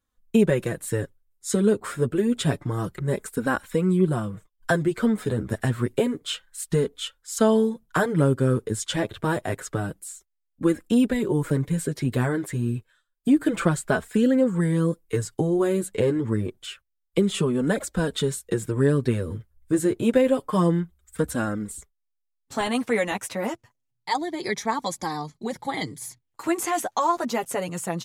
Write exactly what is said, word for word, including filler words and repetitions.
eBay gets it. So look for the blue check mark next to that thing you love and be confident that every inch, stitch, sole, and logo is checked by experts. With eBay Authenticity Guarantee, you can trust that feeling of real is always in reach. Ensure your next purchase is the real deal. Visit ebay dot com for terms. Planning for your next trip? Elevate your travel style with Quince. Quince has all the jet-setting essentials